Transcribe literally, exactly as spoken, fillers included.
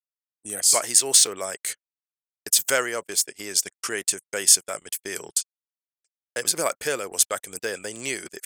Yes. But he's also like, it's very obvious that he is the creative base of that midfield. It was a bit like Pirlo was back in the day, and they knew that if